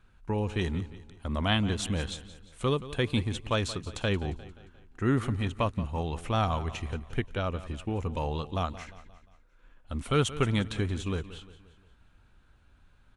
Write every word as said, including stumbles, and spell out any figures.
brought in, and the man dismissed, Philip, taking his place at the table, drew from his buttonhole a flower which he had picked out of his water bowl at lunch, and first putting it to his lips,